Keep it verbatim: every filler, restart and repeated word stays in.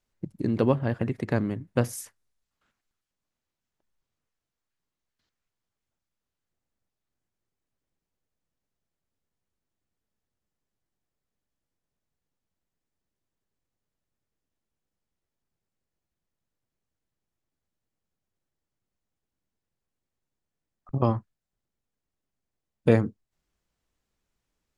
انضباط هيخليك تكمل بس. اه، فاهم.